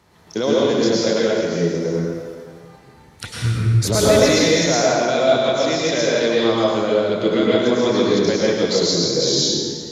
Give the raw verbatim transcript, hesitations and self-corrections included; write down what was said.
La pazienza è una delle più grandi forme di rispetto per se stessi.